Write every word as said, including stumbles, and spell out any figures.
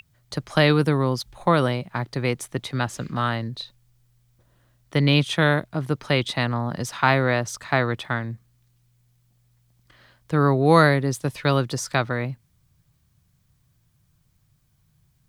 To play with the rules poorly activates the tumescent mind. The nature of the play channel is high risk, high return. The reward is the thrill of discovery.